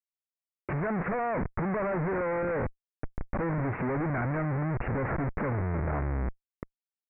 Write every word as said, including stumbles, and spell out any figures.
기장차 분발하세요. 서울시 여기 남양주 지도 설정입니다.